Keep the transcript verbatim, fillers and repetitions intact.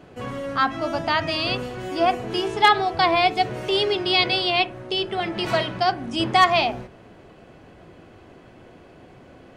आपको बता दें यह तीसरा मौका है जब टीम इंडिया ने यह टी ट्वेंटी वर्ल्ड कप जीता है।